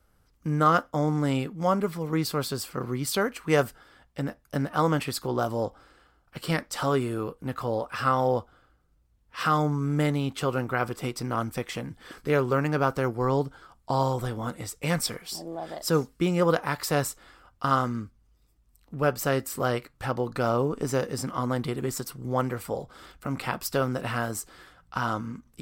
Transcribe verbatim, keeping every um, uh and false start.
not only wonderful resources for research, we have an, an elementary school level. I can't tell you, Nicole, how how many children gravitate to nonfiction. They are learning about their world. All they want is answers. I love it. So being able to access um, websites like Pebble Go is a is an online database that's wonderful from Capstone that has um,